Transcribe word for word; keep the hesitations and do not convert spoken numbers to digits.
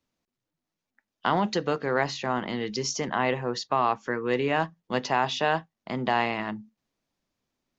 I want to book a restaurant in a distant Idaho spa for Lydia, Latasha, and Diane.